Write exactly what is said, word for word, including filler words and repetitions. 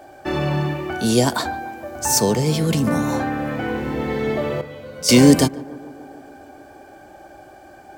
いや、それよりも住宅